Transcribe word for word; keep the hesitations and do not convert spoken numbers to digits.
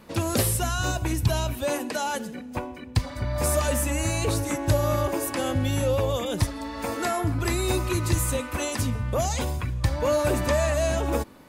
Tu sabes da verdade, só existem dois caminhos. Não brinque de ser crente, oi, pois Deus